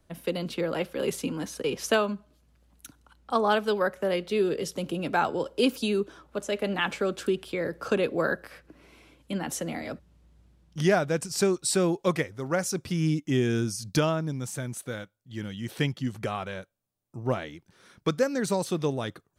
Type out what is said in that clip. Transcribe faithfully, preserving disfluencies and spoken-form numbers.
fit into your life really seamlessly. So a lot of the work that I do is thinking about, well, if you, what's like a natural tweak here? Could it work in that scenario? Yeah, that's so, so, okay. The recipe is done in the sense that, you know, you think you've got it right. But then there's also the like